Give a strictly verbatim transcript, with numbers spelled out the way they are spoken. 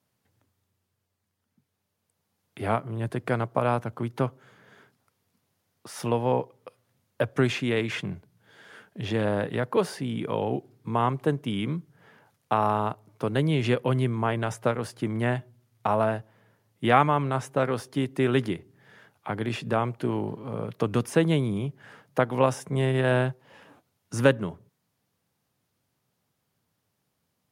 Já, mě teďka napadá takový to slovo appreciation, že jako C E O mám ten tým a to není, že oni mají na starosti mě, ale já mám na starosti ty lidi. A když dám tu, to docenění, tak vlastně je zvednu.